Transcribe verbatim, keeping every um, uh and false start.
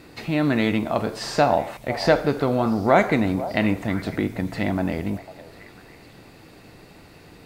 contaminating of itself, except that the one reckoning anything to be contaminating